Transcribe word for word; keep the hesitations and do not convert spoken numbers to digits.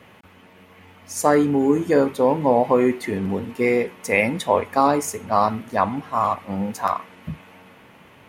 細妹約左我去屯門嘅井財街食晏飲下午茶